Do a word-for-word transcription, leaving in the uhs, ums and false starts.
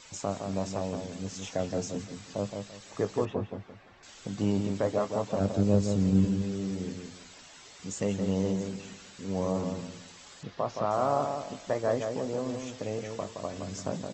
da saúde nesses casos assim. Porque, poxa, de, de pegar contratos assim, de seis meses, um ano, e passar e pegar e escolher uns três, quatro páginas, sabe?